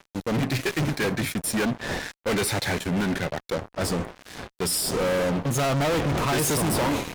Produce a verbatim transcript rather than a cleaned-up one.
damit identifizieren. Und es hat halt Hymnencharakter. Also das... Ähm, unser American Pie ist das ein Song?